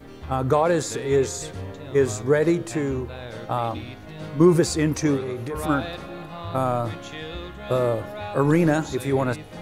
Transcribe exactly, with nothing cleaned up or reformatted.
Uh, God is, is, is ready to um, move us into a different uh, uh, arena, if you want to